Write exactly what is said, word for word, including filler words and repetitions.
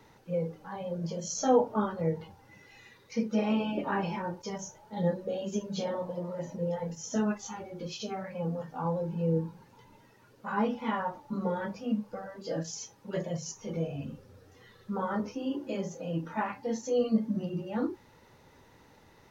it. I am just so honored. Today I have just an amazing gentleman with me. I'm so excited to share him with all of you. I have Monty Burgess with us today. Monty is a practicing medium.